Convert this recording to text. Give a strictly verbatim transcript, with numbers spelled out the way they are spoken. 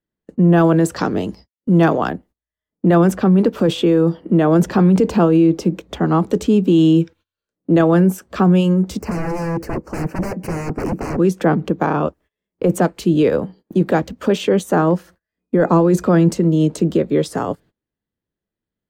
no one is coming. No one. No one's coming to push you. No one's coming to tell you to turn off the T V. No one's coming to tell you to apply for that job that you've always dreamt about. It's up to you. You've got to push yourself. You're always going to need to give yourself.